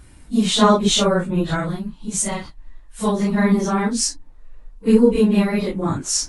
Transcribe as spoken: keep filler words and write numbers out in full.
"You shall be sure of me, darling," he said, folding her in his arms. "We will be married at once.